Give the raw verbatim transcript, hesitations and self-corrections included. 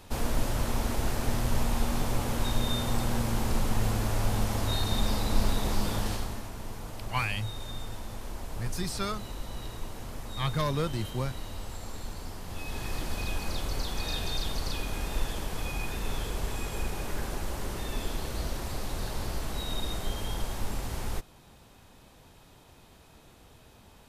Ouais. Mais tu sais ça, encore là, des fois...